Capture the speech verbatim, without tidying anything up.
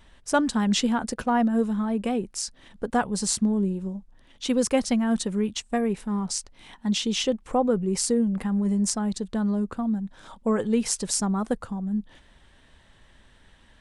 Sometimes she had to climb over high gates, but that was a small evil. She was getting out of reach very fast, and she should probably soon come within sight of Dunlow Common, or at least of some other common.